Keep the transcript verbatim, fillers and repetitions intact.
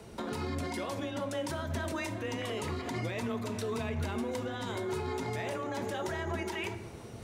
Yo vi los mientras te fuiste, bueno con tu gaita muda, pero una sabré muy triste.